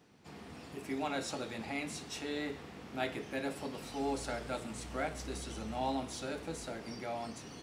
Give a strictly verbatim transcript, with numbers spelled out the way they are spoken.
If you want to sort of enhance the chair, make it better for the floor so it doesn't scratch, this is a nylon surface so it can go onto